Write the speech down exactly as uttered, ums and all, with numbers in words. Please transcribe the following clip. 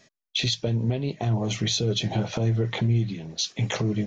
She spent many hours researching her favorite comedians, including